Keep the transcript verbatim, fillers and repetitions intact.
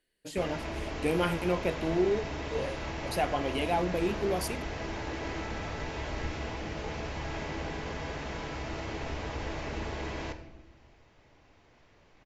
mencionas, yo imagino que tú, eh, o sea, cuando llega un vehículo así,